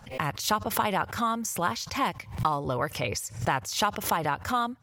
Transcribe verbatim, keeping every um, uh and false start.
at shopify.com slash tech, all lowercase. That's shopify.com